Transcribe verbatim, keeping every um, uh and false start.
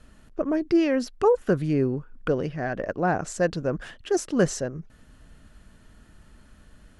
"But, my dears, both of you," Billy had at last said to them, "just listen.